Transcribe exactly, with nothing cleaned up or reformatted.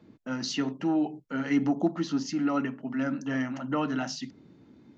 euh, surtout euh, et beaucoup plus aussi lors des problèmes, de, lors de la sécurité.